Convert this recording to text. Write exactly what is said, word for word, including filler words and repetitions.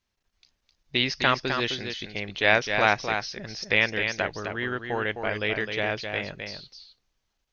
These compositions became jazz classics and standards that were re-recorded by later jazz bands.